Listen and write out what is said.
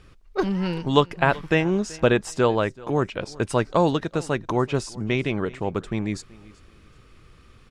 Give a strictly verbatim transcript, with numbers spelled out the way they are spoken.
mm-hmm. look at things, but it's still like gorgeous. It's like, oh, look at this like gorgeous mating ritual between these